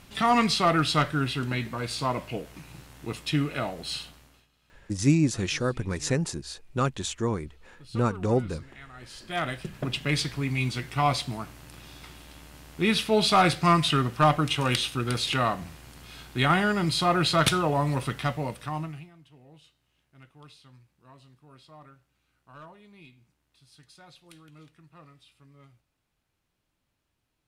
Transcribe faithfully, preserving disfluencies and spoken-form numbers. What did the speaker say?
Common solder suckers are made by Sodapult, with two L's. Z's has sharpened my senses, not destroyed, not dulled them. Anti-static, which basically means it costs more. These full-size pumps are the proper choice for this job. The iron and solder sucker, along with a couple of common hand tools, and of course some rosin core solder, are all you need to successfully remove components from the